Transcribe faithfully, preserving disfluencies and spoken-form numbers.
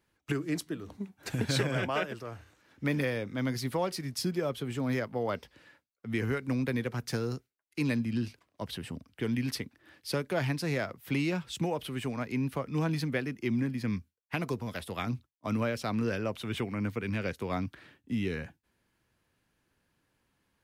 blev indspillet, som er meget ældre. Men, øh, men man kan sige, i forhold til de tidligere observationer her, hvor at vi har hørt nogen, der netop har taget en eller anden lille observation, gjort en lille ting, så gør han så her flere små observationer indenfor. Nu har han ligesom valgt et emne, ligesom han har gået på en restaurant, og nu har jeg samlet alle observationerne for den her restaurant i... Øh,